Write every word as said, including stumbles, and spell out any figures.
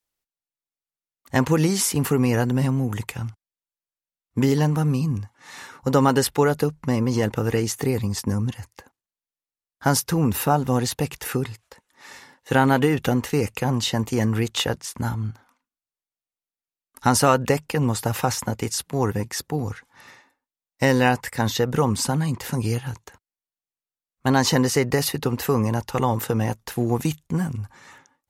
En polis informerade mig om olyckan. Bilen var min och de hade spårat upp mig med hjälp av registreringsnumret. Hans tonfall var respektfullt, för han hade utan tvekan känt igen Richards namn. Han sa att däcken måste ha fastnat i ett spårvägsspår, eller att kanske bromsarna inte fungerat. Men han kände sig dessutom tvungen att tala om för mig att två vittnen,